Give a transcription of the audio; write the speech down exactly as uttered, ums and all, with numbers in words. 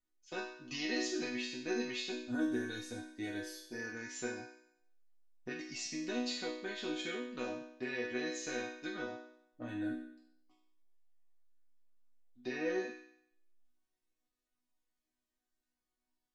Sen D R S mi demiştin? Ne demiştin? Ha, D R S. D R S. D R S. Yani isminden çıkartmaya çalışıyorum da. D R S değil mi? Aynen. D